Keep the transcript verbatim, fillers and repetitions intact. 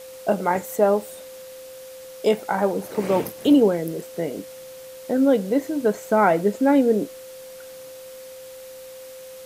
of myself if I was to go anywhere in this thing. And like, this is the side. This is not even